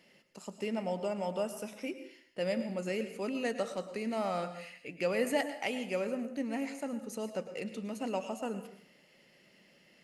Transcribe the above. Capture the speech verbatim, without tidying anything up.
تخطينا موضوع الموضوع الصحي، تمام، هما زي الفل. تخطينا الجوازة، أي جوازة ممكن إنها يحصل انفصال. طب انتوا مثلا لو حصل